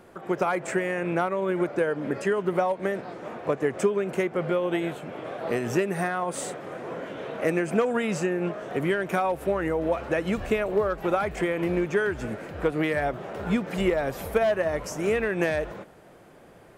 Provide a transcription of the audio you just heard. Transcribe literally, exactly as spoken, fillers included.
With Itran, not only with their material development, but their tooling capabilities. It is in-house. And there's no reason, if you're in California, what, that you can't work with Itran in New Jersey, because we have U P S, FedEx, the internet.